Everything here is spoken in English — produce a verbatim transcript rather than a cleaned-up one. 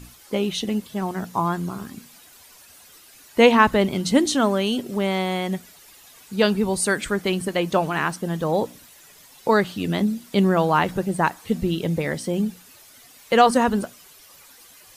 they should encounter online. They happen intentionally when young people search for things that they don't want to ask an adult or a human in real life because that could be embarrassing. It also happens